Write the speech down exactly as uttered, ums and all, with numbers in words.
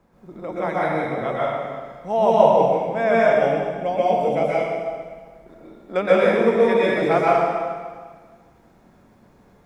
แล้วการการเงินผมครับพ่อผมแม่ผมน้องผมครับแล้วในเรื่องทุกๆอย่างนะครับ